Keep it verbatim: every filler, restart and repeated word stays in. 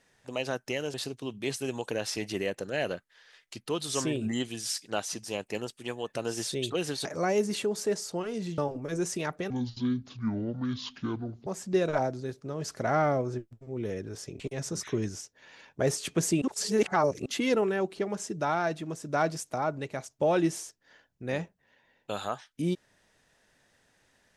Mas Atenas foi sido pelo berço da democracia direta, não era? Que todos os homens Sim, livres nascidos em Atenas podiam votar nas eleições. sim. Todas as eleições. Lá existiam sessões de não, mas assim, apenas Mas entre homens que eram. considerados, né, não escravos e mulheres, assim, tinha essas coisas. Mas, tipo assim, tiram, né, o que é uma cidade, uma cidade-estado, né, que é as polis, né? Aham. E